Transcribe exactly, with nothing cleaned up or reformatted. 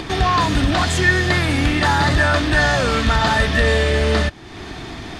Want and what you need, I don't know, my dear.